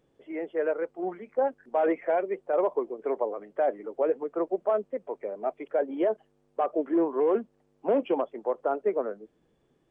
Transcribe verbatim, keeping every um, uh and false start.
La Presidencia de la República va a dejar de estar bajo el control parlamentario, lo cual es muy preocupante porque además Fiscalía va a cumplir un rol mucho más importante con el